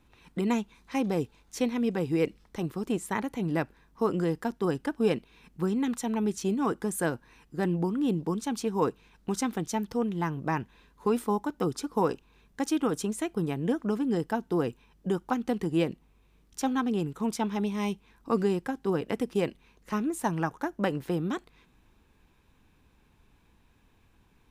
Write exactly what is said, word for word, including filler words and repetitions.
Đến nay, hai mươi bảy trên hai mươi bảy huyện, thành phố, thị xã đã thành lập Hội người cao tuổi cấp huyện với năm trăm năm mươi chín hội cơ sở, gần bốn nghìn bốn trăm chi hội, một trăm phần trăm thôn làng bản, khối phố có tổ chức hội. Các chế độ chính sách của nhà nước đối với người cao tuổi được quan tâm thực hiện. Trong năm hai nghìn không trăm hai mươi hai, Hội người cao tuổi đã thực hiện khám sàng lọc các bệnh về mắt,